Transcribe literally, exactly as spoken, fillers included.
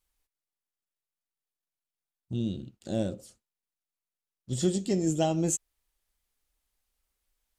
Hmm, evet. Bu çocukken izlenmesi